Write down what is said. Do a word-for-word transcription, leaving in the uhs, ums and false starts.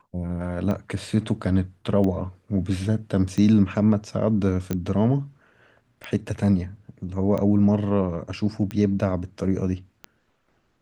آه لا، قصته كانت روعة، وبالذات تمثيل محمد سعد في الدراما في حتة تانية، اللي هو أول مرة أشوفه بيبدع بالطريقة دي.